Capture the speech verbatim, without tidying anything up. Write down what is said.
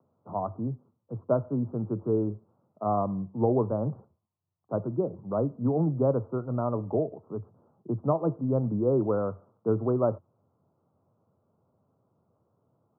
hockey, especially since it's a um, low event type of game, right? You only get a certain amount of goals. It's it's not like the N B A where there's way less